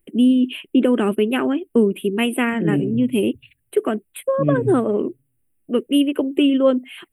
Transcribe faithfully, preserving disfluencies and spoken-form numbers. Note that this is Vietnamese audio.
đi đi đâu đó với nhau ấy. Ừ thì may ra là như Ừ. thế, chứ còn chưa bao Ừ. giờ được đi với công ty luôn.